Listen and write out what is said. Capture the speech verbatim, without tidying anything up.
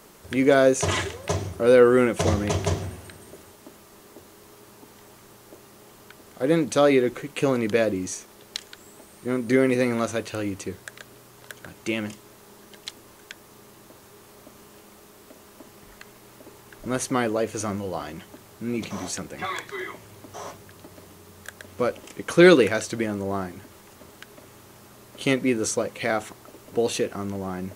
You guys are there to ruin it for me. I didn't tell you to kill any baddies. You don't do anything unless I tell you to. God damn it. Unless my life is on the line. Then you can do something. Coming to you. But it clearly has to be on the line. Can't be this like half bullshit on the line.